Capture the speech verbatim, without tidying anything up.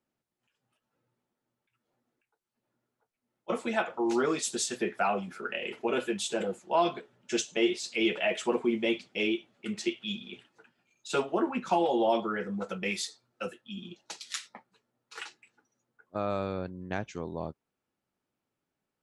What if we have a really specific value for A? What if instead of log just base A of X, what if we make A into E? So what do we call a logarithm with a base of E? Uh, natural log.